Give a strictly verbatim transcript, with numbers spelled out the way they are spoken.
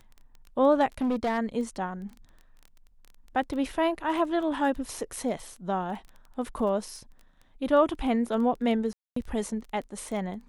All that can be done is done. But to be frank, I have little hope of success, though, of course, it all depends on what members will be present at the Senate.